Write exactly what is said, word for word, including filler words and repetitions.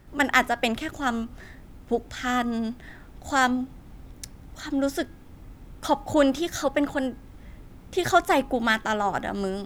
มันอาจจะเป็นแค่ความผูกพันความความรู้สึกขอบคุณที่เขาเป็นคนที่เข้าใจกูมาตลอดอะมึง